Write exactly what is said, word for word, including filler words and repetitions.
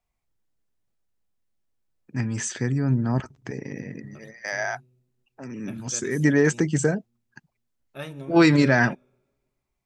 Hemisferio norte. Mm, No sé, diré este Afganistán. quizá. Ay, no, Uy, ¿cuál mira, era?